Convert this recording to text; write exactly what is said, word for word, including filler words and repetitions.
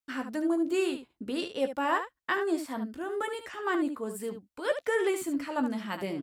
हाबदोंमोन दि बे एपआ आंनि सानफ्रोमबोनि खामानिखौ जोबोद गोरलैसिन खालामनो हादों।